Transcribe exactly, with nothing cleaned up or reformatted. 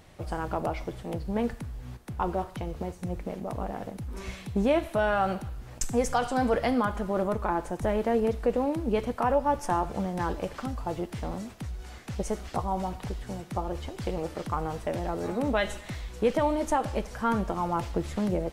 մրցանակաբաշխությունից մենք ագահ չենք, մեզ մեկ-մեկ բավարար են։ Եվ ես կարծում եմ, որ այն մարդը, որը որ կայացած է իր երկրում, եթե կարողացավ ունենալ այդքան քաջություն, ես այդ տղամարդկություն այդ բառը չեմ սիրում, որ կանանց է վերաբերվում, բայց եթե ունեցավ այդքան տղամարդկություն եւ